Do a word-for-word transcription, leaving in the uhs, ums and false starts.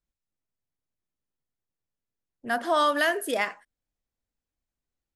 Nó thơm lắm chị ạ.